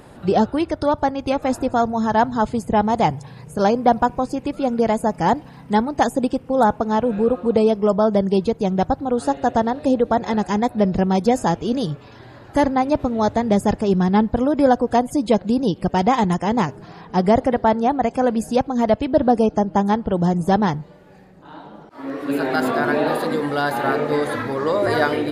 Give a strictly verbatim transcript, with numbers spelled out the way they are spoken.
Diakui Ketua Panitia Festival Muharram Hafiz Ramadan, selain dampak positif yang dirasakan, namun tak sedikit pula pengaruh buruk budaya global dan gadget yang dapat merusak tatanan kehidupan anak-anak dan remaja saat ini. Karenanya penguatan dasar keimanan perlu dilakukan sejak dini kepada anak-anak, agar kedepannya mereka lebih siap menghadapi berbagai tantangan perubahan zaman. Peserta sekarang ini sejumlah seratus sepuluh yang